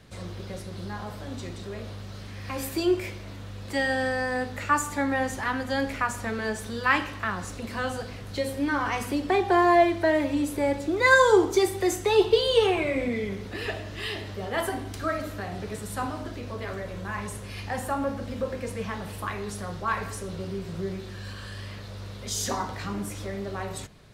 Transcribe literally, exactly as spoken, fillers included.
Because we do not offend you, do we? I think the customers, Amazon customers like us because just now I say bye bye, but he said no, just stay here. Yeah, that's a great thing because some of the people, they are really nice, and some of the people, because they have a five-star wife, so they leave really sharp comments here in the live stream.